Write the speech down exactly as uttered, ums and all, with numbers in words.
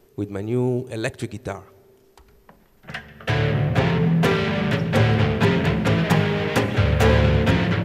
with my new electric guitar.